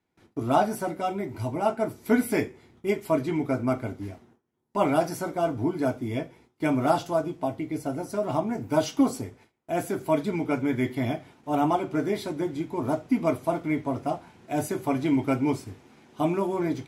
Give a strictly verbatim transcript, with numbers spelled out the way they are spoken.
तो राज्य सरकार ने घबराकर फिर से एक फर्जी मुकदमा कर दिया। पर राज्य सरकार भूल जाती है कि हम राष्ट्रवादी पार्टी के सदस्य और हमने दशकों से ऐसे फर्जी मुकदमे देखे हैं और हमारे प्रदेश अध्यक्ष जी को रत्ती भर फर्क नहीं पड़ता ऐसे फर्जी मुकदमों से। हम लोगों ने